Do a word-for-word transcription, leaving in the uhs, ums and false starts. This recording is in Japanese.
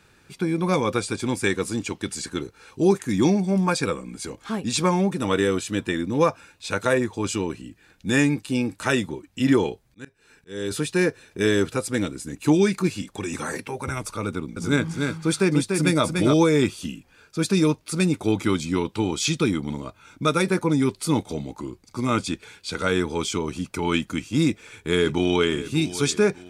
というのが私たちの生活に直結してくる大きくよんほん柱なんですよ、はい、一番大きな割合を占めているのは社会保障費、年金、介護、医療、ねえー、そして、えー、ふたつめがですね教育費、これ意外とお金が使われてるんですね、うん、そしてみっつめが防衛費、そしてよっつめに公共事業投資というものが、まあ大体このよっつの項目、すなわち社会保障費、教育費、えー、防衛費、そして